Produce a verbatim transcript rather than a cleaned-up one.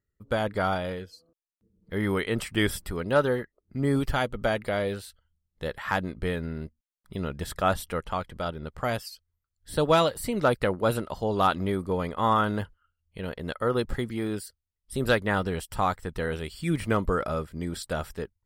of bad guys, or you were introduced to another new type of bad guys that hadn't been, you know, discussed or talked about in the press. So while it seemed like there wasn't a whole lot new going on, you know, in the early previews, seems like now there's talk that there is a huge number of new stuff that